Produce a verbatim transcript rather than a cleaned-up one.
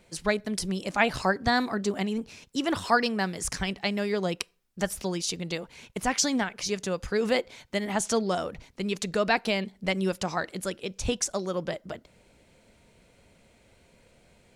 write them to me. If I heart them or do anything, even hearting them is kind, I know you're like, that's the least you can do. It's actually not, because you have to approve it. Then it has to load. Then you have to go back in. Then you have to heart. It's like, it takes a little bit, but